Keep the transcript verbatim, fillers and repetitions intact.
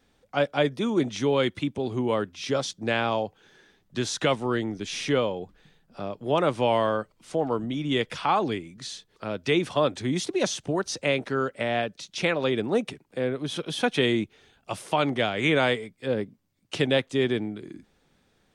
I, I do enjoy people who are just now discovering the show. Uh, one of our former media colleagues, uh, Dave Hunt, who used to be a sports anchor at Channel eight in Lincoln, and it was such a, a fun guy. He and I uh, connected and